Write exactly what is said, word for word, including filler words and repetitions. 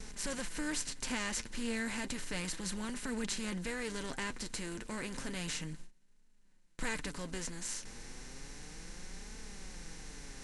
So the first task Pierre had to face was one for which he had very little aptitude or inclination. Practical business.